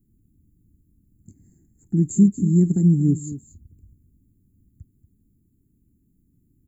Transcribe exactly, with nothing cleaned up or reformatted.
включить евроньюс